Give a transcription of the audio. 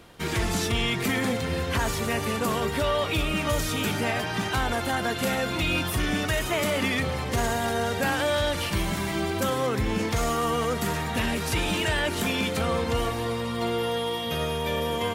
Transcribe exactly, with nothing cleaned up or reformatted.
初めての恋をしてあなただけ見つめてるただ一人の大事な人を